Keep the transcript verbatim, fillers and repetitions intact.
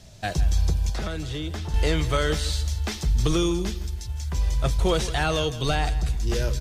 Tunji, Inverse, Blue, of course, Aloe Black. Yep.